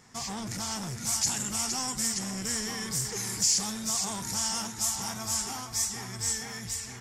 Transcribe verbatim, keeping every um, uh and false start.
آخر کربلا بگیری انشالله آخر کربلا بگیری